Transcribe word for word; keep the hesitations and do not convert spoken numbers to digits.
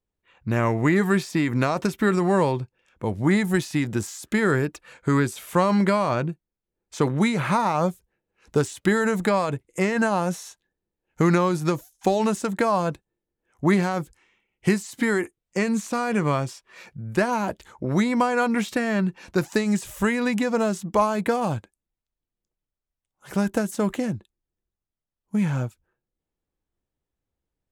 Now we've received not the spirit of the world, but we've received the Spirit who is from God. So we have the Spirit of God in us, who knows the fullness of God. We have His Spirit inside of us, that we might understand the things freely given us by God. Like, let that soak in. We have